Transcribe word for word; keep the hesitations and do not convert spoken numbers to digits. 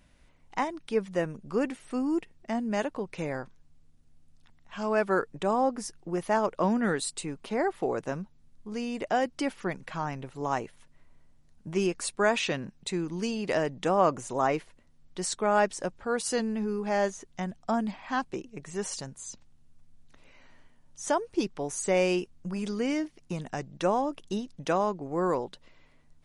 and give them good food and medical care. However, dogs without owners to care for them lead a different kind of life. The expression "to lead a dog's life" describes a person who has an unhappy existence. Some people say we live in a dog-eat-dog world.